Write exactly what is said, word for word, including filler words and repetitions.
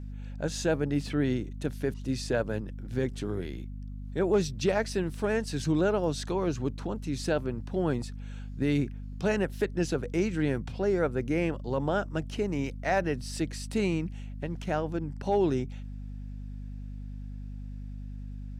a seventy-three to fifty-seven victory. It was Jackson Francis who led all scorers with twenty-seven points. The Planet Fitness of Adrian player of the game, Lamont McKinney, added sixteen, and Calvin Poley